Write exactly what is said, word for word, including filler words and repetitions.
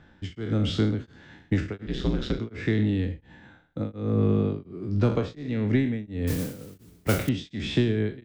осуществленных межправительственных соглашений. До последнего времени практически все